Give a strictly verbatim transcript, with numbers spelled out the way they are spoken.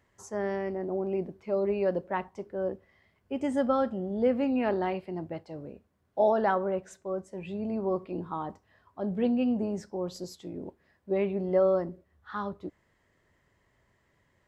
and only the theory or the practical. It is about living your life in a better way. All our experts are really working hard on bringing these courses to you, where you learn how to